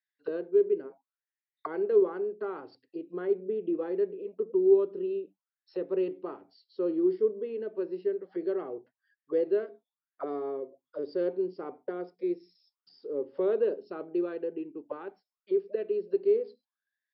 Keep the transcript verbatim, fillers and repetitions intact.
third webinar, under one task, it might be divided into two or three separate parts. So you should be in a position to figure out whether uh, a certain subtask is uh, further subdivided into parts. If that is the case,